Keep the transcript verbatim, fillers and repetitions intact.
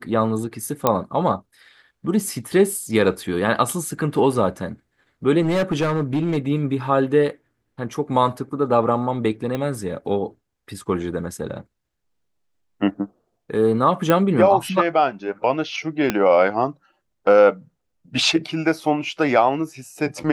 yalnızlık hissi falan. Ama böyle stres yaratıyor. Yani asıl sıkıntı o zaten. Böyle ne yapacağımı bilmediğim bir halde hani çok mantıklı da davranmam beklenemez ya o psikolojide mesela. Hı hı. Ee, ne yapacağımı Ya bilmiyorum. o Aslında şey bence bana şu geliyor Ayhan. Ee, Bir şekilde sonuçta yalnız